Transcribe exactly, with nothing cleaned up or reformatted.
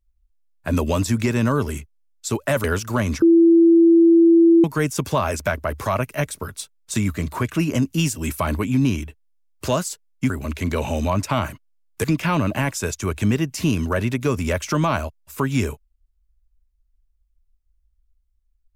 and the ones who get in early so everyone's Grainger. Grade supplies backed by product experts so you can quickly and easily find what you need. Plus, everyone can go home on time. They can count on access to a committed team ready to go the extra mile for you.